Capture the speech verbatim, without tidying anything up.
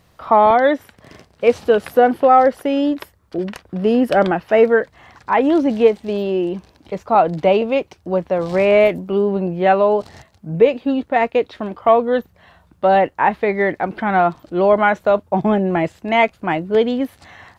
cars. It's the sunflower seeds. These are my favorite. I usually get the, it's called David, with the red, blue, and yellow. Big, huge package from Kroger's. But I figured I'm trying to lure myself on my snacks, my goodies.